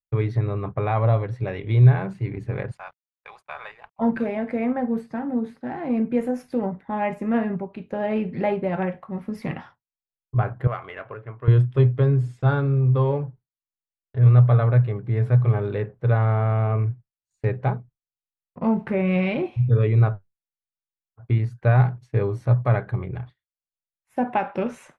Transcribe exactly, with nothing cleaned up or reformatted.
Te voy diciendo una palabra a ver si la adivinas y viceversa. ¿Te gusta la idea? Ok, ok, me gusta, me gusta. Empiezas tú, a ver si me doy un poquito de i- la idea, a ver cómo funciona. Va, que va. Mira, por ejemplo, yo estoy pensando en una palabra que empieza con la letra Z. Ok, Te doy una pista, se usa para caminar. zapatos.